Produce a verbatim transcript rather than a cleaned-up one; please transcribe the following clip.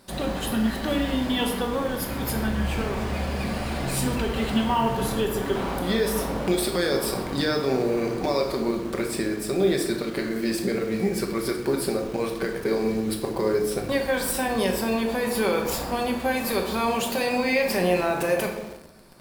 Точно ніхто її не остановить, Путіна нічого. Сил таких немало в свете. Есть, но все боятся. Я думаю, мало кто будет противиться. Ну, если только весь мир объединится против Путина, может, как-то он успокоится. Мне кажется, нет, он не пойдет. Он не пойдет, потому что ему и это не надо. Это